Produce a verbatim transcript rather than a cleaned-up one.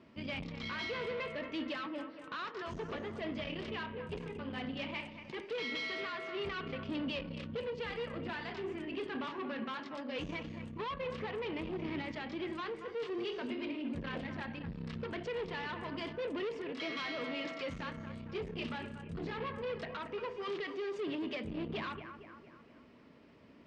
आगे आगे मैं करती क्या हूँ, आप लोगों को पता चल जाएगा कि आपने किससे पंगा लिया है। जबकि दुष्कर नाज़रीन आप देखेंगे कि बेचारी उजाला की जिंदगी तबाह व बर्बाद हो गई है। वो अब इस घर में नहीं रहना चाहती, रिजवान से अपनी जिंदगी कभी भी नहीं गुजारना चाहती। तो बच्चे में जाया हो गया, इतनी बुरी सूरत हाल हो गई उसके साथ, जिसके बाद उजाला अपने आपी को फोन करती है, उनसे यही कहती है कि आप